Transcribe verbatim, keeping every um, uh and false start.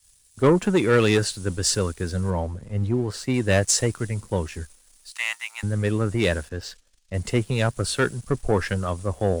Go to the earliest of the basilicas in Rome, and you will see that sacred enclosure, standing in the middle of the edifice, and taking up a certain proportion of the whole.